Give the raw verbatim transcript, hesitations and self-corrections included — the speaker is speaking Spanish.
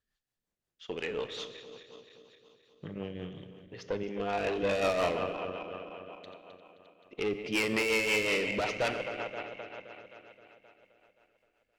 Sobre dos. Mm, este animal uh, eh, tiene bastante...